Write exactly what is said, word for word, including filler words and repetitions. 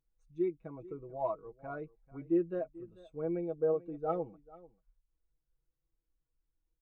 jig coming through the water, okay? We did that for the swimming abilities only.